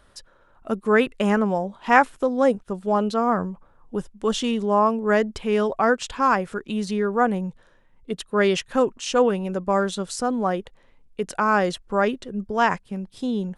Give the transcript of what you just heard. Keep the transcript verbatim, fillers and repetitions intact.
A great animal, half the length of one's arm, with bushy, long red tail arched high for easier running, its grayish coat showing in the bars of sunlight, its eyes bright and black and keen.